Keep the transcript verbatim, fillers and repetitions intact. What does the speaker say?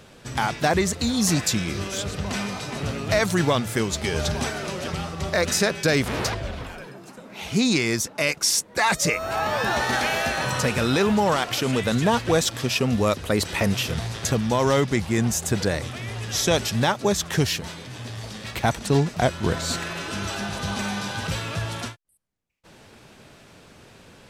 App that is easy to use. Everyone feels good. Except David. He is ecstatic. Take a little more action with a NatWest Cushion Workplace Pension. Tomorrow begins today. Search NatWest Cushion. Capital at risk.